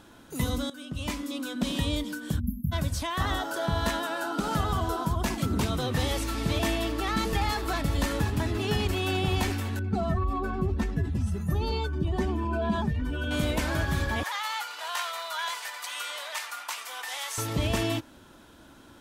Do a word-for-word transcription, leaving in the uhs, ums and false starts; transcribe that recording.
You're the beginning and the end, every chapter. Ooh, and you're the best thing I never knew I needed. Oh, so when you are here, I had no idea you're the best thing.